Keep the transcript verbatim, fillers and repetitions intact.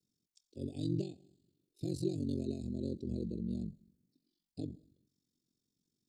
تو اب آئندہ فیصلہ ہونے والا ہے ہمارے اور تمہارے درمیان۔ اب